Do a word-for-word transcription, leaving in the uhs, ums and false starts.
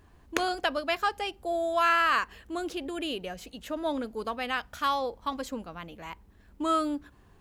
มึงแต่มึงไม่เข้าใจกูอ่ะมึงคิดดูดิเดี๋ยวอีกชั่วโมงนึงกูต้องไปเข้าห้องประชุมกับมันอีกแล้วมึง